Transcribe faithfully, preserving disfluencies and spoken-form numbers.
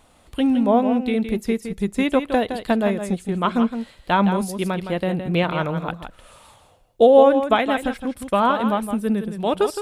bring morgen den P C zum P C-Doktor, ich kann da jetzt nicht viel machen, da muss jemand her, der mehr Ahnung hat. Und weil er verschnupft war, im wahrsten Sinne des Wortes,